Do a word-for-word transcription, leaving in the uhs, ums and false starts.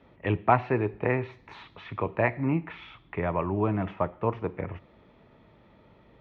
El passe de tests psicotècnics que avaluen els factors de personalitat.